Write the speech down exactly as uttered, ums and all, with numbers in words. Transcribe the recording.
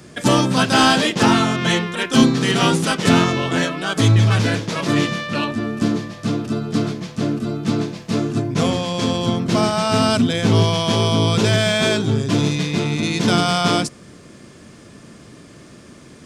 Fu fatalità, mentre tutti lo sappiamo, è una vittima del profitto. Non parlerò delle dita